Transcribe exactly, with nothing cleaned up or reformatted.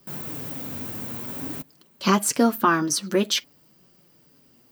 Catskill Farm's rich